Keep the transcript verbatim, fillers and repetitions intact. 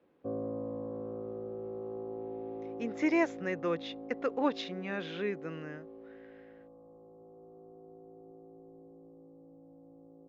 Интересная дочь, это очень неожиданно.